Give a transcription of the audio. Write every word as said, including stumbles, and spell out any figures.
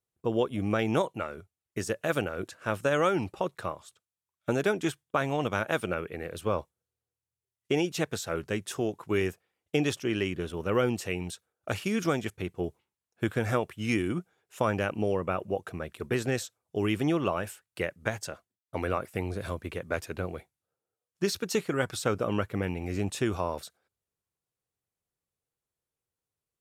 But what you may not know is that Evernote have their own podcast. And they don't just bang on about Evernote in it as well. In each episode, they talk with industry leaders or their own teams, a huge range of people who can help you find out more about what can make your business or even your life get better. And we like things that help you get better, don't we? This particular episode that I'm recommending is in two halves.